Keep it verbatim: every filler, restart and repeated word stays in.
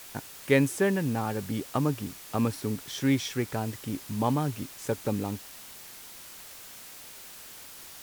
ꯀꯦꯟꯁꯔꯅ ꯅꯥꯔꯕꯤ ꯑꯃꯒꯤ ꯑꯃꯁꯨꯡ ꯁ꯭ꯔꯤ ꯁ꯭ꯔꯤꯀꯥꯟꯊꯀꯤ ꯃꯃꯥꯒꯤ ꯁꯛꯇꯝ ꯂꯥꯡ